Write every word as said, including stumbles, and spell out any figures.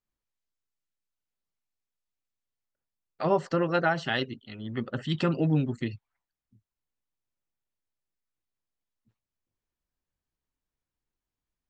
اه، فطار وغدا عشاء عادي، يعني بيبقى في كام اوبن بوفيه.